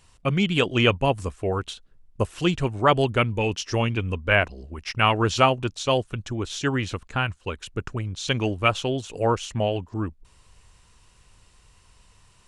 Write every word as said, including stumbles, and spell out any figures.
Immediately above the forts, the fleet of rebel gunboats joined in the battle, which now resolved itself into a series of conflicts between single vessels or small groups.